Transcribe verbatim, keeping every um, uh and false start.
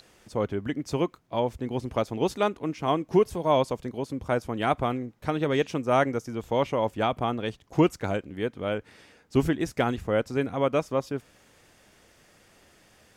Heute. Wir blicken zurück auf den großen Preis von Russland und schauen kurz voraus auf den großen Preis von Japan. Kann euch aber jetzt schon sagen, dass diese Vorschau auf Japan recht kurz gehalten wird, weil so viel ist gar nicht vorherzusehen. Aber das, was wir